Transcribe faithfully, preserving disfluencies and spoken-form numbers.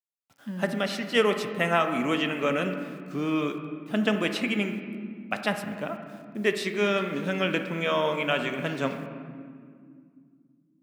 음. 하지만 실제로 집행하고 이루어지는 거는 그 현 정부의 책임이 맞지 않습니까? 근데 지금 윤석열 대통령이나 지금 현 정,